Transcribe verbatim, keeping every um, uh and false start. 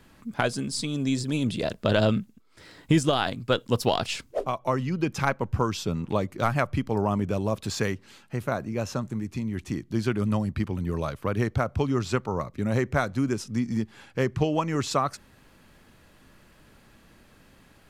hasn't seen these memes yet, but um, he's lying. But let's watch. Uh, are you the type of person, like I have people around me that love to say, hey, Pat, you got something between your teeth. These are the annoying people in your life, right? Hey, Pat, pull your zipper up. You know, hey, Pat, do this. Hey, pull one of your socks.